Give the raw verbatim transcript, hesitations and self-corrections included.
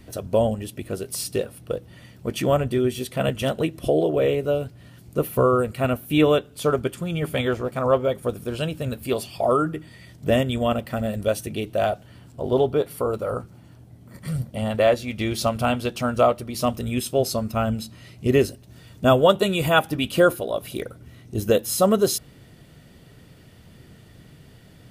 it's a bone just because it's stiff. But what you want to do is just kind of gently pull away the the fur and kind of feel it sort of between your fingers, where it kind of rub it back and forth. If there's anything that feels hard, then you want to kind of investigate that a little bit further. And as you do, sometimes it turns out to be something useful, sometimes it isn't. Now, one thing you have to be careful of here is that some of the